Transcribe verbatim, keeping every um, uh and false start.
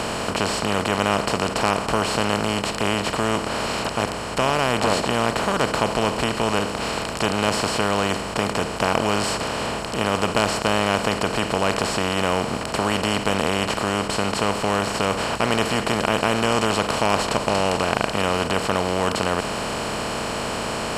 just, you know, given out to the top person in each age group. I thought I just, you know, I heard a couple of people that didn't necessarily think that that was, you know, the best thing. I think that people like to see, you know, three deep in age groups and so forth. So, I mean, if you can, I, I know there's a cost to all that, you know, the different awards and everything.